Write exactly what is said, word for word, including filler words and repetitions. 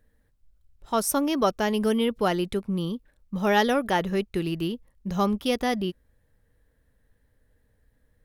ফচঙে বতা নিগনিৰ পোৱালীটোক নি ভঁৰালৰ গাধৈত তুলি দি ধমকি এটা দি